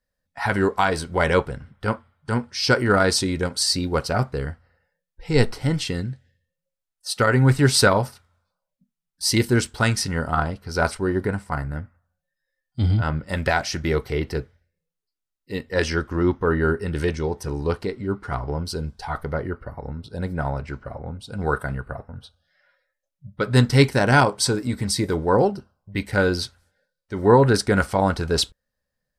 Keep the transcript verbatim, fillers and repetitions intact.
have your eyes wide open. Don't don't shut your eyes so you don't see what's out there. Pay attention, starting with yourself. See if there's planks in your eye, because that's where you're going to find them. Mm-hmm. Um, and that should be okay to, as your group or your individual, to look at your problems and talk about your problems and acknowledge your problems and work on your problems. But then take that out so that you can see the world, because the world is going to fall into this